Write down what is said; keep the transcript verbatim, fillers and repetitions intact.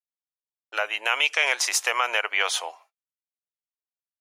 La dinámica en el sistema nervioso.